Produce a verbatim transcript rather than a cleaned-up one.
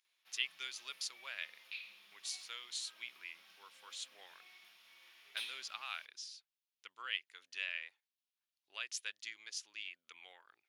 Take those lips away, which so sweetly were forsworn, and those eyes, the break of day, lights that do mislead the morn.